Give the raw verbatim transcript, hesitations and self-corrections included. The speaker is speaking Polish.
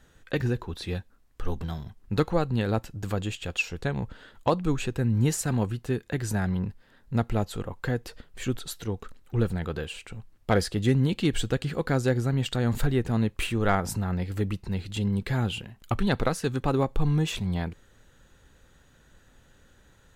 egzekucję próbną. Dokładnie lat dwadzieścia trzy temu odbył się ten niesamowity egzamin na placu Roquette wśród stróg ulewnego deszczu. Paryskie dzienniki przy takich okazjach zamieszczają felietony pióra znanych, wybitnych dziennikarzy. Opinia prasy wypadła pomyślnie.